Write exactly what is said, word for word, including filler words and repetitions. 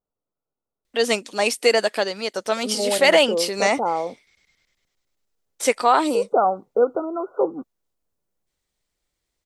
Por exemplo, na esteira da academia é totalmente Muito, diferente, né? total. Você corre? Então, eu também não sou